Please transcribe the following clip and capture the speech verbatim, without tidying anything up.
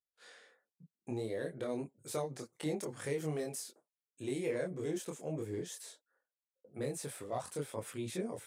neer, dan zal het kind op een gegeven moment leren, bewust of onbewust, mensen verwachten van Friese of